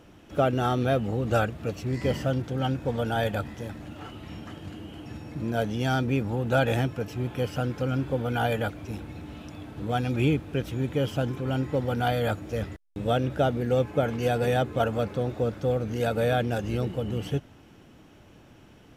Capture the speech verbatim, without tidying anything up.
का नाम है भूधर, पृथ्वी के संतुलन को बनाए रखते हैं। नदियाँ भी भूधर हैं, पृथ्वी के संतुलन को बनाए रखती हैं। वन भी पृथ्वी के संतुलन को बनाए रखते हैं। वन का विलोप कर दिया गया, पर्वतों को तोड़ दिया गया, नदियों को दूषित